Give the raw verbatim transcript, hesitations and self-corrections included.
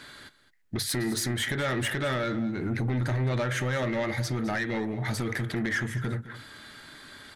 بس بس مش كده مش كده ال- الهجوم بتاعهم بيبقى ضعيف شويه، ولا هو على حسب اللعيبه وحسب الكابتن بيشوفه كده؟